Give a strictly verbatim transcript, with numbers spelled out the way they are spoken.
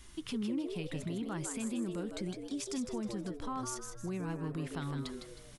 Communicate with me by sending a boat to the eastern point of the pass, where I will be found.